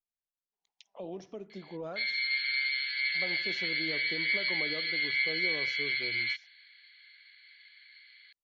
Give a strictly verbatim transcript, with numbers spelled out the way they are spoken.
Alguns particulars van fer servir el temple com a lloc de custòdia dels seus béns.